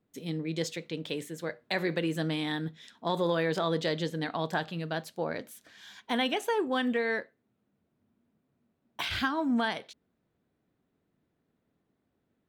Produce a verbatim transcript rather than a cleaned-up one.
in redistricting cases where everybody's a man, all the lawyers, all the judges, and they're all talking about sports. And I guess I wonder how much